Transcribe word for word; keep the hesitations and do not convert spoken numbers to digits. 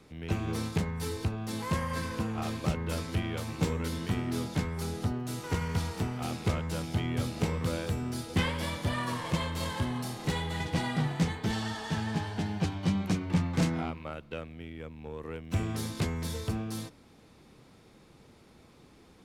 Mio, amada mia, amore mio, amada mia, amore. Amada mia, amore mio.